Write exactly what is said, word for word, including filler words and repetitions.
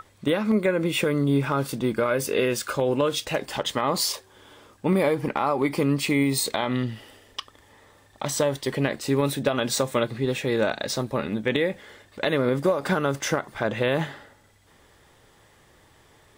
The app I'm going to be showing you how to do, guys, is called Logitech Touch Mouse. When we open it out, we can choose um, a server to connect to. Once we download the software on our computer, I'll show you that at some point in the video. But anyway, we've got a kind of trackpad here.